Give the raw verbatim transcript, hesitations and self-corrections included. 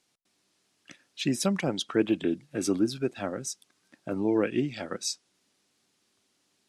She is sometimes credited as Elizabeth Harris and Laura E. Harris.